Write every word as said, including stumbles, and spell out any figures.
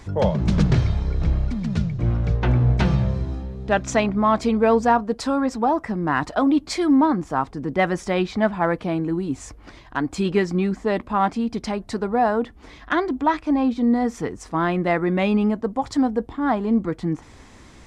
Pause. At Saint Martin rolls out the tourist welcome mat only two months after the devastation of Hurricane Luis. Antigua's new third party to take to the road, and Black and Asian nurses find they're remaining at the bottom of the pile in Britain's